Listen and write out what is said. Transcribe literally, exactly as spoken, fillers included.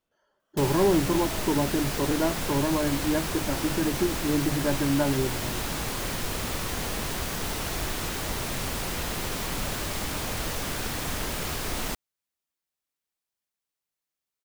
Programa informatiko baten sorrera programaren idazketa hutsarekin identifikatzen da gehienetan.